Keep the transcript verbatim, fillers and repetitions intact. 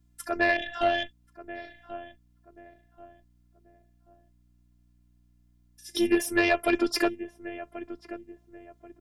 ですかね。はい。好きですね。やっぱりどっちかですね。やっぱりどっちかですね。やっぱり